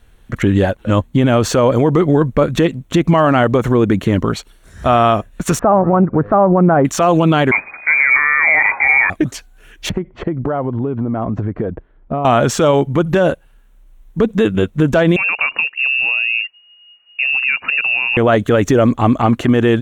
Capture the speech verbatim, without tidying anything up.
yet. No, you know. So, and we're we're but Jake, Jake Morrow and I are both really big campers. Uh, it's a solid one. We're solid one night. Solid one nighter. Jake Jake Brown would live in the mountains if he could. Uh, so, but the but the the, the dynamic. You're like you're like, dude, I'm I'm I'm committed.